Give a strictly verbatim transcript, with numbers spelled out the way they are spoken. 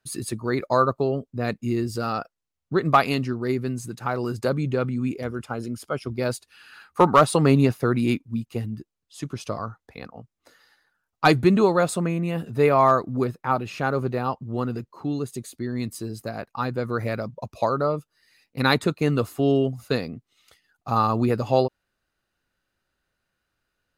it's a great article that is uh, written by Andrew Ravens. The title is W W E Advertising Special Guest from WrestleMania thirty-eight Weekend Superstar Panel. I've been to a WrestleMania. They are, without a shadow of a doubt, one of the coolest experiences that I've ever had a, a part of. And I took in the full thing. Uh, we had the Hall of